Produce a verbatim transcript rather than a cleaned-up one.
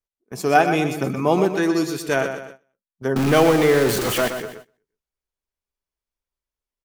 And so that means the moment they lose a stat, they're nowhere near as effective.